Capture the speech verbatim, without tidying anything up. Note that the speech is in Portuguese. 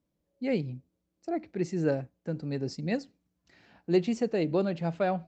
E aí, será que precisa tanto medo assim mesmo? Letícia tá aí. Boa noite, Rafael.